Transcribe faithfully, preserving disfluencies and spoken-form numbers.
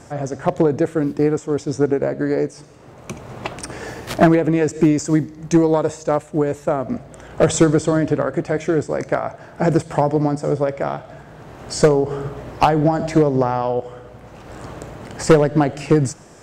It has a couple of different data sources that it aggregates. And we have an E S B, so we do a lot of stuff with um, our service-oriented architecture. Is like, uh, I had this problem once, I was like, uh, so I want to allow, say like my kids